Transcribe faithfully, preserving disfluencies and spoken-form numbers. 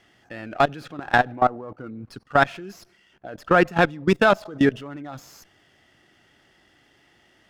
And I just want to add my welcome to Prashers. Uh, it's great to have you with us, whether you're joining us